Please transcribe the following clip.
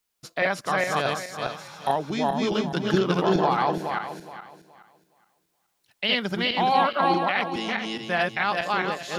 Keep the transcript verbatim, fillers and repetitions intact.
ask ourselves, are we willing the good of the wild? And if we are, are we acting that outside